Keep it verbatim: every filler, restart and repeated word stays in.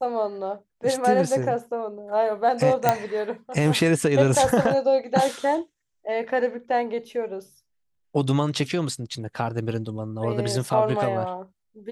Kastamonu. Benim Ciddi annem de misin? Kastamonu. Hayır, ben de E, oradan biliyorum. hemşeri Hep sayılırız. Kastamonu'ya doğru giderken e, Karabük'ten geçiyoruz. O dumanı çekiyor musun içinde? Kardemir'in dumanını. Orada Ay, bizim sorma fabrika var. ya.